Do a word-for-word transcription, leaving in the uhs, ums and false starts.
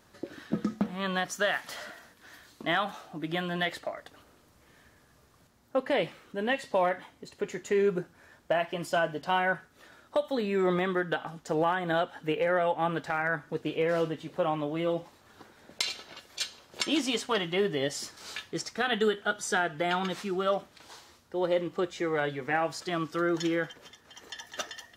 And that's that. Now we'll begin the next part. Okay, the next part is to put your tube back inside the tire. Hopefully you remembered to line up the arrow on the tire with the arrow that you put on the wheel. The easiest way to do this is to kind of do it upside down, if you will. Go ahead and put your, uh, your valve stem through here.